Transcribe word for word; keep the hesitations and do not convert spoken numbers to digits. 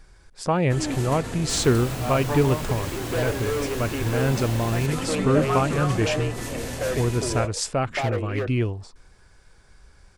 Science cannot be served by dilettante methods, but demands a mind spurred by ambition or the satisfaction of ideals.